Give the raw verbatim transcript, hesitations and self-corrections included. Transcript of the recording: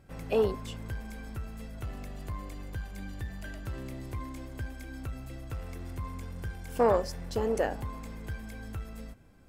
H. Fourth, gender.